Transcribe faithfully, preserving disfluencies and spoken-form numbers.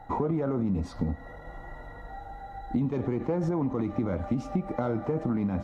Horia Lovinescu interpretează un colectiv artistic al Teatrului Național